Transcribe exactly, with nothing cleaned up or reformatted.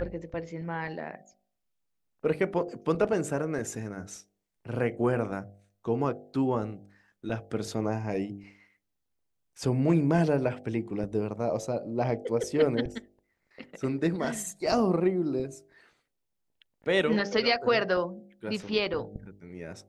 porque te parecen malas. Pero es que pon- ponte a pensar en escenas. Recuerda cómo actúan las personas ahí. Son muy malas las películas, de verdad. O sea, las actuaciones son demasiado horribles. Pero, No estoy de pero, pero acuerdo, las películas son muy difiero. entretenidas.